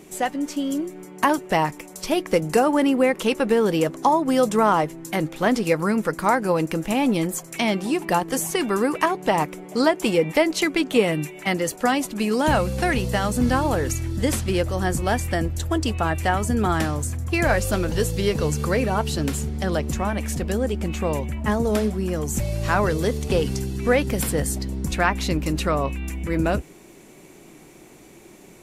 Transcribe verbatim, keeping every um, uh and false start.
seventeen Outback. Take the go-anywhere capability of all-wheel drive and plenty of room for cargo and companions, and you've got the Subaru Outback. Let the adventure begin, and is priced below thirty thousand dollars. This vehicle has less than twenty-five thousand miles. Here are some of this vehicle's great options: electronic stability control, alloy wheels, power lift gate, brake assist, traction control, remote